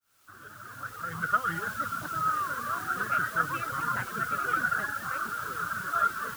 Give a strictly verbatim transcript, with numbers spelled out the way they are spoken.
I know, yeah.